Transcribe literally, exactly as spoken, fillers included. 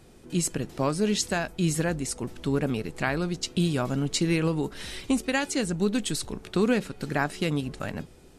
Ispred pozorišta izradi skulptura Miri Trajlović i Jovanu Ćirilovu. Inspiracija za buduću skulpturu je fotografija njih dvoje na